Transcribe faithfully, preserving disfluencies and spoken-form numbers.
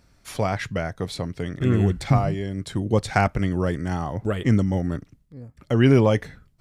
flashback of something, and mm. it would tie into what's happening right now, right. in the moment. Yeah. I really like